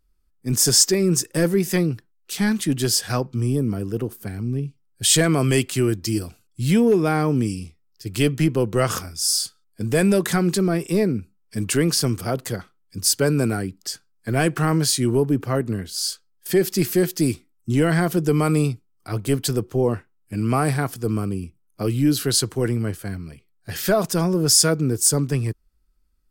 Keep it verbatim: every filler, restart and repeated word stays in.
and sustains everything. Can't you just help me and my little family? Hashem, I'll make you a deal. You allow me to give people brachas, and then they'll come to my inn and drink some vodka and spend the night. And I promise you we'll be partners. fifty-fifty. Your half of the money I'll give to the poor, and my half of the money I'll use for supporting my family. I felt all of a sudden that something had